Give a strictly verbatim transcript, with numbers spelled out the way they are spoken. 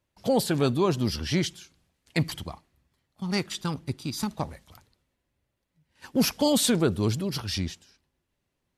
conservadores dos registros em Portugal. Qual é a questão aqui? Sabe qual é, claro? Os conservadores dos registros